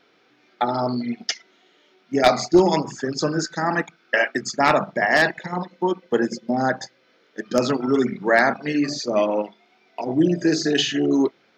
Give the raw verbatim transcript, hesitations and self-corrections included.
Um, yeah, I'm still on the fence on this comic. It's not a bad comic book, but it's not, it doesn't really grab me, so I'll read this issue.